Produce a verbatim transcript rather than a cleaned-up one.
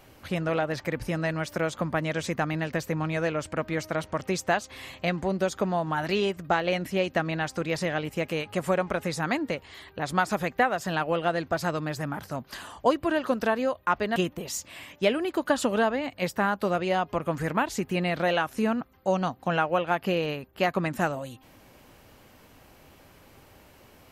Recogiendo la descripción de nuestros compañeros y también el testimonio de los propios transportistas en puntos como Madrid, Valencia y también Asturias y Galicia, que, que fueron precisamente las más afectadas en la huelga del pasado mes de marzo. Hoy, por el contrario, apenas piquetes. Y el único caso grave está todavía por confirmar si tiene relación o no con la huelga que, que ha comenzado hoy.